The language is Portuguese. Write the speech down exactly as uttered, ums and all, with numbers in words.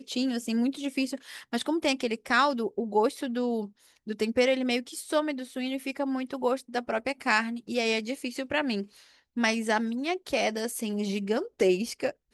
tinho, assim, muito difícil. Mas como tem aquele caldo, o gosto do, do tempero, ele meio que some do suíno e fica muito o gosto da própria carne. E aí é difícil pra mim. Mas a minha queda, assim, gigantesca